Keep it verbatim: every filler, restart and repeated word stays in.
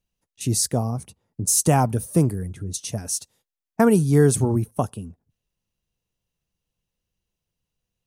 she scoffed and stabbed a finger into his chest. How many years were we fucking?